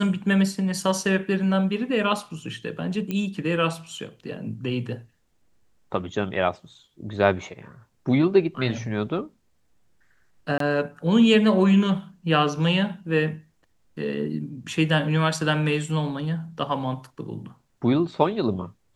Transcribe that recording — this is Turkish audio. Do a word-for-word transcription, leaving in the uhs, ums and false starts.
bitmemesinin esas sebeplerinden biri de Erasmus işte. Bence de iyi ki de Erasmus yaptı yani değdi. Tabii canım, Erasmus güzel bir şey yani. Bu yıl da gitmeyi Aynen. düşünüyordu. Ee, onun yerine oyunu yazmayı ve e, şeyden üniversiteden mezun olmayı daha mantıklı buldu. Bu yıl son yılı mı?